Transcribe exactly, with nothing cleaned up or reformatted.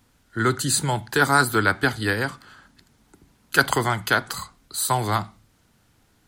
Lotissement Terrasse de la Perrière, quatre-vingt-quatre, cent vingt